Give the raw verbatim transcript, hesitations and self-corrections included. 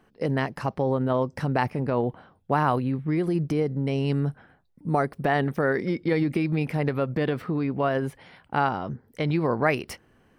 in that couple and they'll come back and go, wow, you really did name Mark Ben for, you know, you gave me kind of a bit of who he was. Um, and you were right.